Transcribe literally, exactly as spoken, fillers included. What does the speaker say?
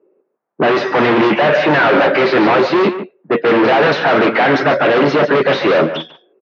La disponibilitat final d'aquest emoji dependrà dels fabricants d'aparells i aplicacions.